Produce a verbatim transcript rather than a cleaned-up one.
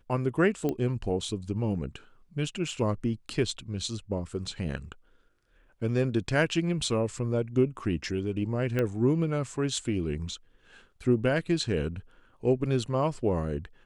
On the grateful impulse of the moment, Mister Sloppy kissed Missus Boffin's hand, and then, detaching himself from that good creature that he might have room enough for his feelings, threw back his head, opened his mouth wide,